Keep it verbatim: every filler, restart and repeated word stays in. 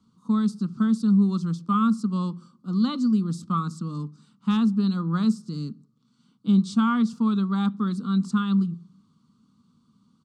Of course, the person who was responsible, allegedly responsible, has been arrested and charged for the rapper's untimely